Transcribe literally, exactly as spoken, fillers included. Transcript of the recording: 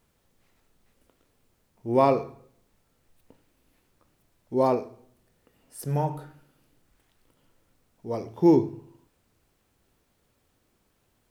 Val. Val. Smoke. Valku.